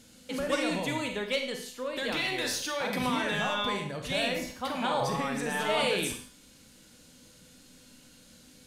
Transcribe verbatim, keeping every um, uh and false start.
What are you doing? They're getting destroyed They're down getting here. destroyed. I'm come on now. Helping, okay? James, come, come help. On. James is James.